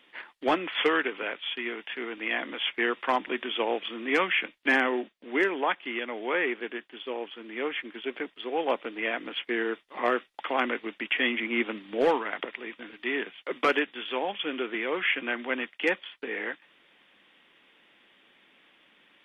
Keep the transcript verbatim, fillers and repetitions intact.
one-third of that C O two in the atmosphere promptly dissolves in the ocean. Now, we're lucky in a way that it dissolves in the ocean, because if it was all up in the atmosphere, our climate would be changing even more rapidly than it is. But it dissolves into the ocean, and when it gets there,